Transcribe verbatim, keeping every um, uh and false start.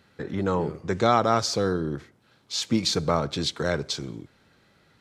You know, yeah. the God I serve speaks about just gratitude.